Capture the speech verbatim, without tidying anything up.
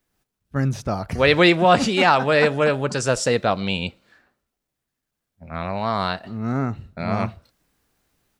Friend stock. Wait, wait, what? Yeah, what, what, what does that say about me? Not a lot. Uh, uh. Well,